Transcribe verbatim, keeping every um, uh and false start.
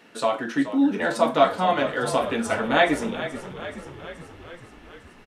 Doctor Treat Hooligan Airsoft dot com and Airsoft Insider Magazine.